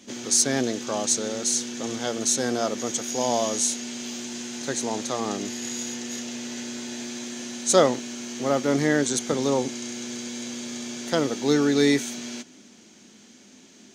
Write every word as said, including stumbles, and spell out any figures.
the sanding process. I'm having to sand out a bunch of flaws. It takes a long time. So what I've done here is just put a little kind of a glue relief